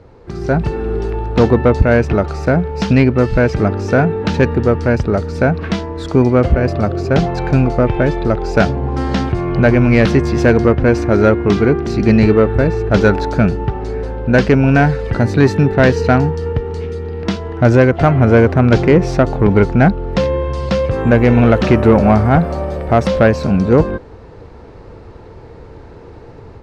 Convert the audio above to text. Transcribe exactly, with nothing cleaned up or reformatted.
लाग्छ, तोको प्राइस लाग्छ, स्नेको प्राइस लाग्छ, सेटको प्राइस लाग्छ, स्कुको प्राइस लाग्छ, चिकनको प्राइस लाग्छ। दाके मंग यासी चिसाको प्राइस हजार खुलग्रुक, चिगनिको प्राइस हजार चिकन। दाके मंगना cancellation प्राइस रंग हजार गथाम हजार गथाम दाके सा खुलग्रुक ना। दाके मंग लकी ड्रॉ वहाँ फर्स्ट प्राइस उंजोक